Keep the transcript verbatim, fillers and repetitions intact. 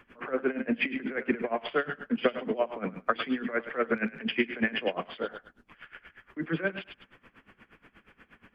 our President and Chief Executive Officer, and Chuck McLaughlin, our Senior Vice President and Chief Financial Officer. We present